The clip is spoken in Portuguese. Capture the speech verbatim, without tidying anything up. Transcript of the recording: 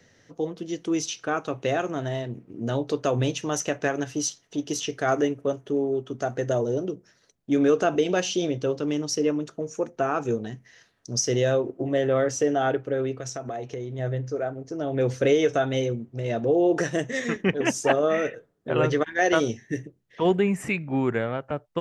a ponto de tu esticar a tua perna, né? Não totalmente, mas que a perna fique esticada enquanto tu, tu tá pedalando. E o meu tá bem baixinho, então também não seria muito confortável, né? Não seria o melhor cenário para eu ir com essa bike aí e me aventurar muito, não. Meu freio tá meio meia boca, eu só eu vou devagarinho. Tá toda insegura, ela tá